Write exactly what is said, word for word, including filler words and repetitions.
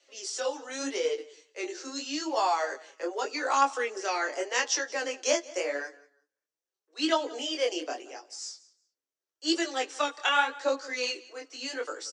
Be so rooted in who you are and what your offerings are and that you're going to get there, we don't need anybody else. Even like, fuck, uh, co-create with the universe.